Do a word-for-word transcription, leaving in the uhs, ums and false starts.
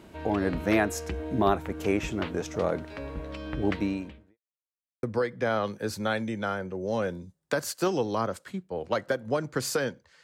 or an advanced modification of this drug will be... The breakdown is ninety-nine to one. That's still a lot of people. Like that one percent